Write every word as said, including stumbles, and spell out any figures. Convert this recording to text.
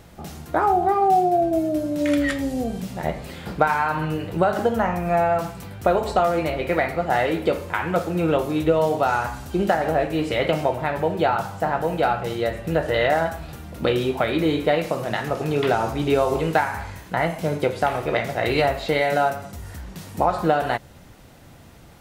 Rau rau. Đấy. Và với cái tính năng uh, Facebook Story này thì các bạn có thể chụp ảnh và cũng như là video, và chúng ta có thể chia sẻ trong vòng hai mươi bốn giờ. Sau hai mươi bốn giờ thì chúng ta sẽ bị hủy đi cái phần hình ảnh và cũng như là video của chúng ta. Đấy, chụp xong rồi các bạn có thể share lên, post lên này.